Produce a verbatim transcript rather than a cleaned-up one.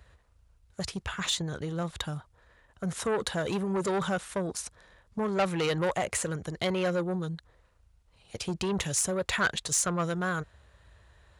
that he passionately loved her, and thought her, even with all her faults, more lovely and more excellent than any other woman. Yet he deemed her so attached to some other man.